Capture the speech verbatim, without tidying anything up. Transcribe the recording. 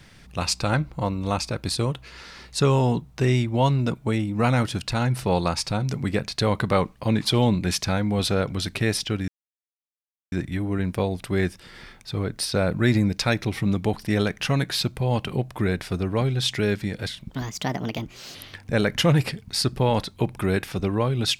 last time on the last episode. So the one that we ran out of time for last time that we get to talk about on its own this time was a, was a case study that you were involved with. So it's uh, reading the title from the book, The Electronic Support Upgrade for the Royal Australia... Uh, Let's try that one again. The Electronic Support Upgrade for the Royal Australia